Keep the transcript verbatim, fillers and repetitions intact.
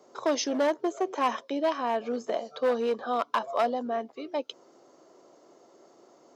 خشونت مثل تحقیر هر روزه، توهین‌ها، افعال منفی و